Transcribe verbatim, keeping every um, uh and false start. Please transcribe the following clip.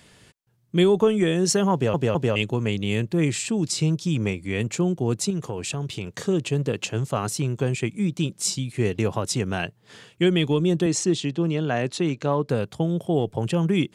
美国官员三号表表表，美国每年对数千亿美元中国进口商品课征的惩罚性关税预定七月六号届满。由于美国面对四十多年来最高的通货膨胀率，